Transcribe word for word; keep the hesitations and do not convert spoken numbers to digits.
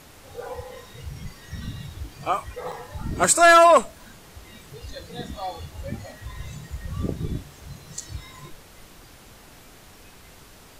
А, а что я...